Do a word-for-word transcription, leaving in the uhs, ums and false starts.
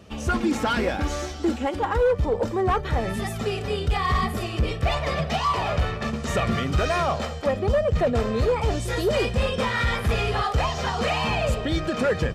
Sa Visayas, daghan kaayo ko og malabhan. Sa Spitiga, City Pinalipin. Sa Mindanao, pwede na ekonomiya M C. Spitiga, Sigo Wipawi. Speed Detergent.